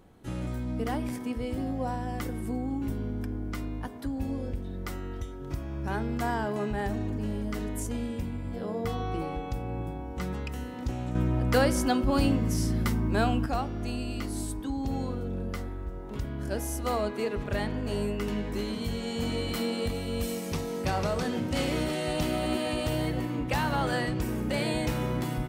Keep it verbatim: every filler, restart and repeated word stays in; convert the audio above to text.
Bydd rhaid chdi fyw ar fwg a dŵr pan ddaw am mewn i'r tŷ o byw. A does na'm pwynt mewn codi stŵr chys fod i'r brenin di gafal yn dyn, gafal yn dyn.